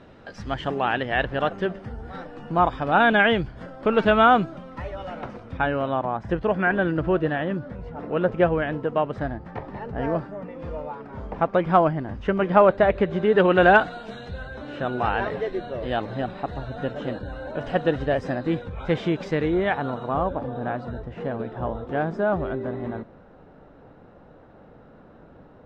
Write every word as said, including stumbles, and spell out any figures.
بس ما شاء الله عليه يعرف يرتب. مرحبا نعيم، كله تمام؟ حي والله راس. حي والله راس. تبي تروح معنا للنفود يا نعيم ولا تقهوي عند بابا سنن؟ ايوه حط القهوه هنا. تشم القهوه تاكد جديده ولا لا؟ ما شاء الله عليك. يلا يلا حطها في الدرج هنا. افتح الدرج ذا سنة دي. تشيك سريع على الأغراض. عندنا عزبة الشاي والقهوة جاهزة، وعندنا هنا